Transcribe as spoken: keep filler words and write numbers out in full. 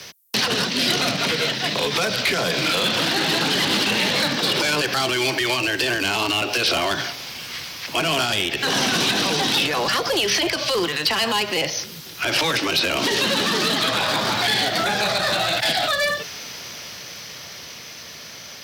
Oh, that kind, huh? Well, they probably won't be wanting their dinner now, not at this hour. Why don't I eat it? Oh, Joe, how can you think of food at a time like this? I force myself.